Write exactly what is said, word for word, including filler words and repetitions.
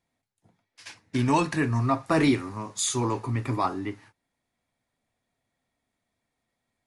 Inoltre non apparirono solo come cavalli.